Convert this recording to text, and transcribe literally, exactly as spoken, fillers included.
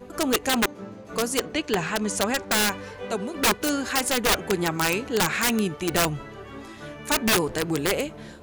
Công nghệ cao một có diện tích là hai mươi sáu héc ta, tổng mức đầu tư hai giai đoạn của nhà máy là hai nghìn tỷ đồng. Phát biểu tại buổi lễ,